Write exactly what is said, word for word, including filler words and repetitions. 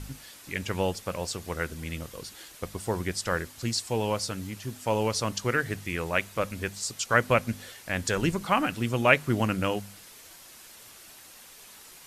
the intervals, but also what are the meaning of those. But before we get started, please follow us on YouTube, follow us on Twitter, hit the like button, hit the subscribe button, and uh, leave a comment, leave a like. We want to know